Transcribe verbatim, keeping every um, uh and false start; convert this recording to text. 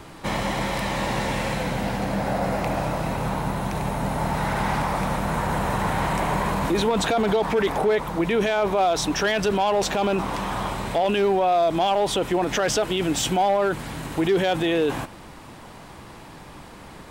These ones come and go pretty quick. We do have uh, some Transit models coming, all new uh, models, so if you want to try something even smaller, we do have the